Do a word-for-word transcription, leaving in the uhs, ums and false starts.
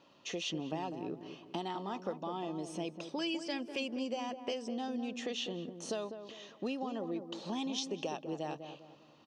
nutritional value, and our microbiome is saying, please don't feed me that, there's no nutrition. So we want to replenish the gut with our